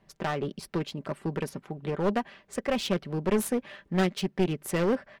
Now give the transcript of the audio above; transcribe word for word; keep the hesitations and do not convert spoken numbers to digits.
Австралии источников выбросов углерода сокращать выбросы на четыре целых